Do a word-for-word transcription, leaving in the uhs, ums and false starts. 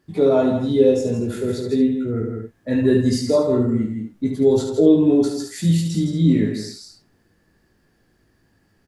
because ideas and the first paper and the discovery, it was almost fifty years.